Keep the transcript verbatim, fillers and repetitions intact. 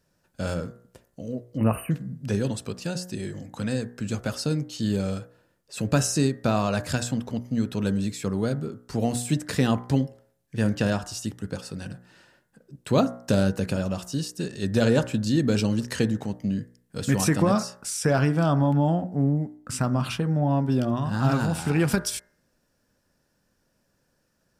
Euh, on, on a reçu d'ailleurs dans ce podcast, et on connaît plusieurs personnes qui euh, sont passées par la création de contenu autour de la musique sur le web pour ensuite créer un pont vers une carrière artistique plus personnelle. Toi, tu as ta carrière d'artiste, et derrière, tu te dis, bah, j'ai envie de créer du contenu euh, sur Internet. Mais tu sais quoi ? C'est arrivé à un moment où ça marchait moins bien. Ah. Avant Fury, en fait...